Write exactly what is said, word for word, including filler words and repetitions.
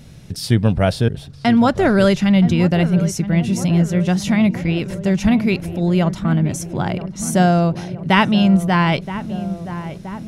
It's super impressive. Super and what impressive. They're really trying to do that I think really is super interesting is they're just trying to create, they're trying to create fully autonomous flight. So that means that, that means that, that